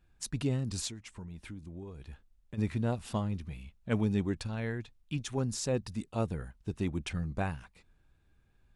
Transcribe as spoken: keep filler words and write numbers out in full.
began to search for me through the wood, and they could not find me, and when they were tired, each one said to the other that they would turn back.